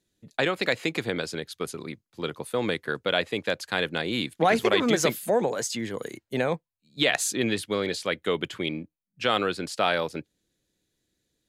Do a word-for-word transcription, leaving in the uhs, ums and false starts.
I don't think I think of him as an explicitly political filmmaker, but I think that's kind of naive. Well, I think what of I him as think, a formalist usually, you know? Yes, in his willingness to like go between genres and styles. And